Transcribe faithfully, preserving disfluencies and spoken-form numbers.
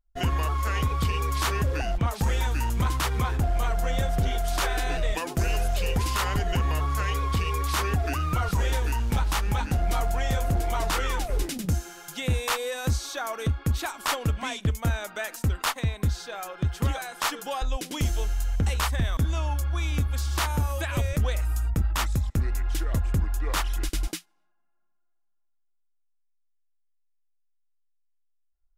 My paint keep dripping. My rims, my, my, my rims keep shining. My rims keep shining and my paint keep dripping. My rims, my, my, my rims, my rims. Yeah, shout it. Chops on the mic, the mind Baxter. Hand and shout it. Yeah, it's your boy Lil Weaver. A-Town. Lil Weaver, shout it. Southwest. This has been a Chops production.